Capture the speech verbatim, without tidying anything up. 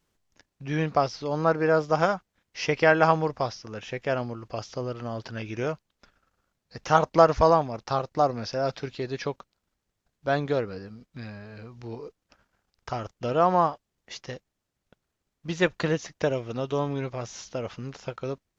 Düğün pastası. Onlar biraz daha şekerli hamur pastaları. Şeker hamurlu pastaların altına giriyor. E, tartlar falan var. Tartlar mesela Türkiye'de çok ben görmedim e, bu tartları ama işte biz hep klasik tarafında, doğum günü pastası tarafında takılıp